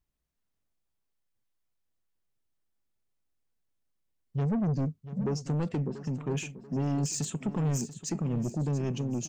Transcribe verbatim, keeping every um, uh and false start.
Il y avait les deux, best tomate et best crème fraîche. Mais c'est surtout quand il y a, tu sais, quand il y a beaucoup d'ingrédients dessus.